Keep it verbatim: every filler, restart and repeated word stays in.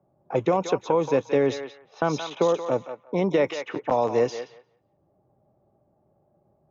I don't suppose that there's some sort of index to all this.